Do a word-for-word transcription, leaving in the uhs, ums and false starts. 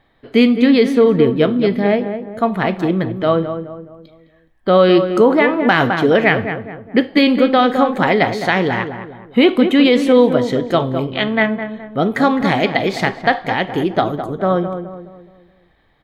Tin Chúa Giêsu đều giống như thế, không phải chỉ mình tôi. Tôi cố gắng bào chữa rằng đức tin của tôi không phải là sai lạc. Huyết của Chúa Giêsu và sự cầu nguyện ăn năn vẫn không thể tẩy sạch tất cả kỹ tội của tôi.